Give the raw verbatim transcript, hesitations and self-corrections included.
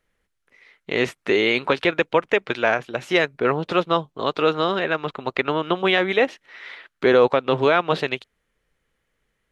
Este, en cualquier deporte, pues las, las hacían, pero nosotros no, nosotros no, éramos como que no, no muy hábiles, pero cuando jugábamos en equipo,